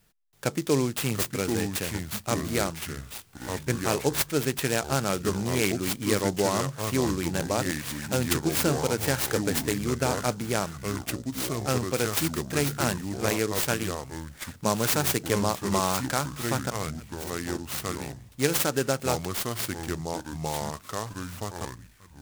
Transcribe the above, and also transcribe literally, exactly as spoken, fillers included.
Capitolul cincisprezece. Abiam. În al optsprezecelea an al domniei lui Ieroboam, fiul lui Nebat, a început să împărățească peste Iuda Abiam. A împărățit trei ani la Ierusalim. Mama sa se chema Maaca, fata. El s-a dedat la